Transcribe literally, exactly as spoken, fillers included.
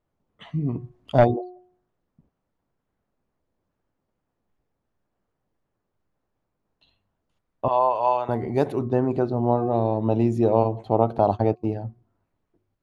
إمم، أيوه. آه، آه، أنا ج جات قدّامي كذا مرّة ماليزيا آه، اتفرّجت على حاجات ليها.